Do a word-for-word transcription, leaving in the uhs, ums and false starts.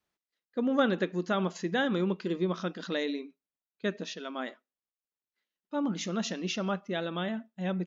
כמובן את הקבוצה המפסידה הם היו מקריבים אחר כך לאלים. קטע של המאיה. פעם הראשונה שאני שמעתי על המאיה היה